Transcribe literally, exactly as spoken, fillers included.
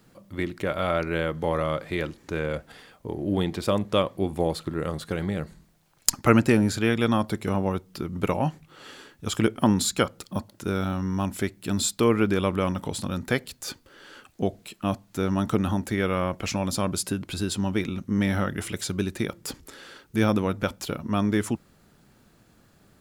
Vilka är bara helt eh, ointressanta och vad skulle du önska dig mer? Permitteringsreglerna tycker jag har varit bra. Jag skulle önskat att eh, man fick en större del av lönekostnaden täckt. Och att eh, man kunde hantera personalens arbetstid precis som man vill med högre flexibilitet. Det hade varit bättre, men det är fortfarande